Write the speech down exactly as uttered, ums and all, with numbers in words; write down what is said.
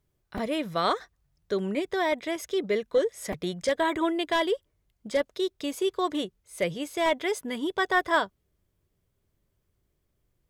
अरे वाह, तुमने तो एड्रेस की बिलकुल सटीक जगह ढूँढ निकाली, जबकि किसी को भी सही से एड्रेस नहीं पता था।